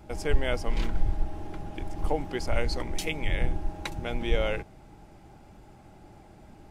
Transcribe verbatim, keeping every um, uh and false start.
Jag ser mer som kompisar som hänger, men vi gör